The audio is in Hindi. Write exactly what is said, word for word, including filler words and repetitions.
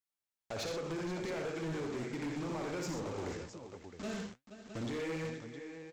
अशा पद्धतीने ती अडकलेली होती की तिथनं मार्गच नव्हता पुढे. म्हणजे